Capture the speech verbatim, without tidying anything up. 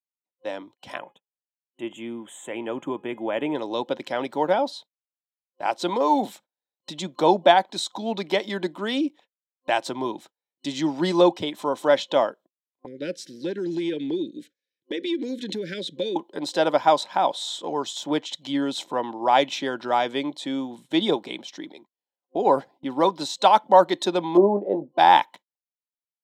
them count. Did you say no to a big wedding and elope at the county courthouse? That's a move. Did you go back to school to get your degree? That's a move. Did you relocate for a fresh start? Well, that's literally a move. Maybe you moved into a houseboat instead of a house house, or switched gears from rideshare driving to video game streaming. Or you rode the stock market to the moon and back.